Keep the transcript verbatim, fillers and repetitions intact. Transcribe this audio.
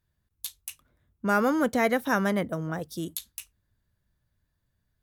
Mamanmu ta dafa mana ɗanwake.